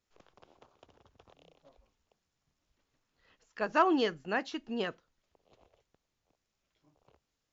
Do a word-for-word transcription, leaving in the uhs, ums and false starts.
Сказал нет, значит нет.